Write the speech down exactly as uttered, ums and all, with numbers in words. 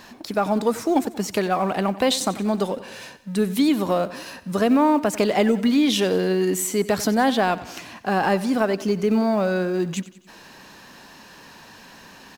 qui va rendre fou, en fait, parce qu'elle elle empêche simplement de, de vivre vraiment, parce qu'elle elle oblige euh, ces personnages à, à, à vivre avec les démons euh, du...